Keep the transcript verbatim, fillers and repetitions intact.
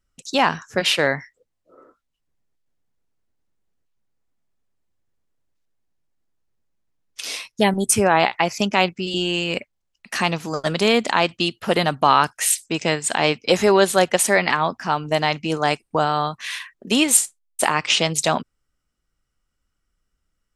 Yeah, for sure. Yeah, me too. I, I think I'd be kind of limited. I'd be put in a box because I, if it was like a certain outcome, then I'd be like, well, these actions don't